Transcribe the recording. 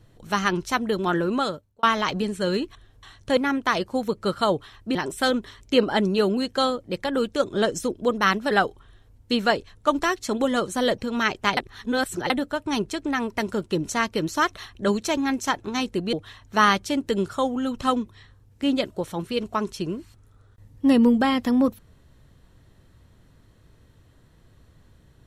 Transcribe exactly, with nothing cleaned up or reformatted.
và hàng trăm đường mòn lối mở qua lại biên giới. Thời năm tại khu vực cửa khẩu biên Lạng Sơn tiềm ẩn nhiều nguy cơ để các đối tượng lợi dụng buôn bán vật lậu. Vì vậy, công tác chống buôn lậu gian lận thương mại tại nước đã được các ngành chức năng tăng cường kiểm tra, kiểm soát, đấu tranh ngăn chặn ngay từ biên và trên từng khâu lưu thông. Ghi nhận của phóng viên Quang Chính. Ngày ba tháng một,